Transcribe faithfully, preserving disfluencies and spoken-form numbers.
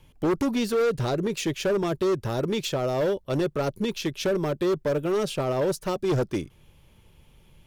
પોર્ટુગીઝોએ ધાર્મિક શિક્ષણ માટે ધાર્મિક શાળાઓ અને પ્રાથમિક શિક્ષણ માટે પરગણાં શાળાઓ સ્થાપી હતી.